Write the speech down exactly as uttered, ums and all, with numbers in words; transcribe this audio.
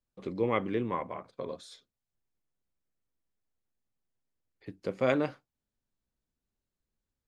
الجمعة بالليل مع بعض، خلاص اتفقنا.